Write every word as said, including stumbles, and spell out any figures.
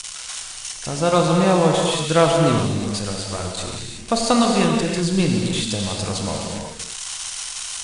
Ta zarozumiałość drażniła mnie coraz bardziej. Postanowiłem tedy zmienić temat rozmowy.